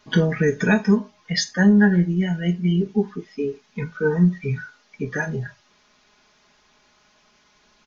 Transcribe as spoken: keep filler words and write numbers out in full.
Autorretrato está en Galleria degli Uffizi en Florencia, Italia.